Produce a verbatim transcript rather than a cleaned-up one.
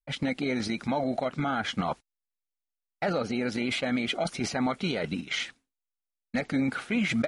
esnek érzik magukat másnap. Ez az érzésem, és azt hiszem a tied is. Nekünk friss